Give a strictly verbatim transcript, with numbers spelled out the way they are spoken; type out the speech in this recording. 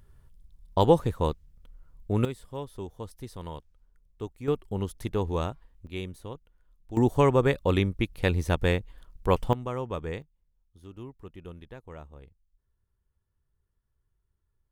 অৱশেষত ঊনৈশ চৌষষ্ঠি চনত টকিঅ'ত অনুষ্ঠিত হোৱা গেইমছত পুৰুষৰ বাবে অলিম্পিক খেল হিচাপে প্ৰথমবাৰৰ বাবে জুডোৰ প্ৰতিদ্বন্দ্বিতা কৰা হয়।